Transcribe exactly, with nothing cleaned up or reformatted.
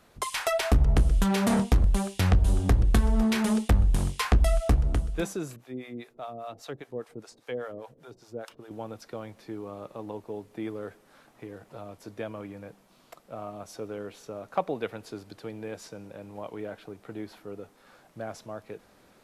This is the uh, circuit board for the Sparrow. This is actually one that's going to uh, a local dealer here. Uh, it's a demo unit. Uh, so there's a couple of differences between this and, and what we actually produce for the mass market.